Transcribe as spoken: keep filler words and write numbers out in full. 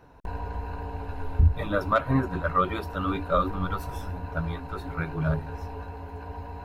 En las márgenes del arroyo están ubicados numerosos asentamientos irregulares.